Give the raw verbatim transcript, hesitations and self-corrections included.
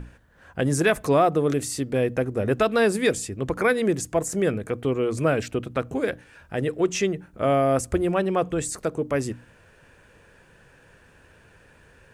Они зря вкладывали в себя и так далее. Это одна из версий. Но, по крайней мере, спортсмены, которые знают, что это такое, они очень э, с пониманием относятся к такой позиции.